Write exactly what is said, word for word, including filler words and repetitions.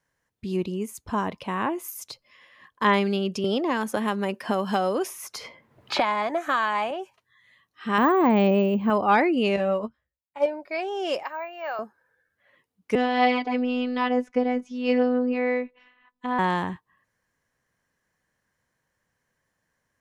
Beauties podcast. I'm Nadine. I also have my co-host, Jen. Hi. Hi. How are you? I'm great. How are you? Good. I mean, not as good as you. You're, uh,